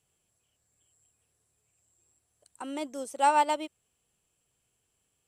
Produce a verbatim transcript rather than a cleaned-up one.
अब मैं दूसरा वाला भी